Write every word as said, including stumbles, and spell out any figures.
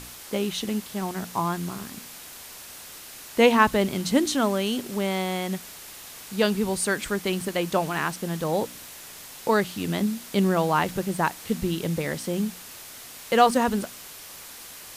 they should encounter online. They happen intentionally when young people search for things that they don't want to ask an adult or a human in real life, because that could be embarrassing. It also happens